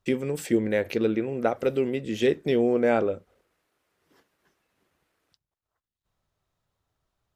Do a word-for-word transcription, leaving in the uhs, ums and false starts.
ativo no filme, né? Aquilo ali não dá pra dormir de jeito nenhum, né, Alan?